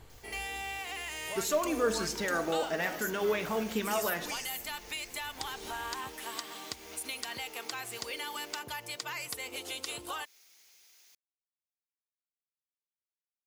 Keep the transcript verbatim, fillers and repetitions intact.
The Sonyverse is terrible, and after No Way Home came out last year...